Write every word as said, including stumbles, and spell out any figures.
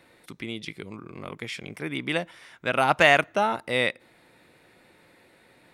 Stupinigi, che è una location incredibile, verrà aperta e